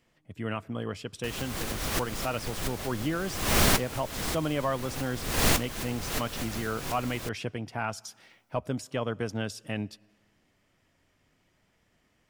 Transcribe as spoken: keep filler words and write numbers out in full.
If you are not familiar with ShipStation, they've been supporting Side Hustle School for years. They have helped so many of our listeners make things much easier, automate their shipping tasks, help them scale their business, and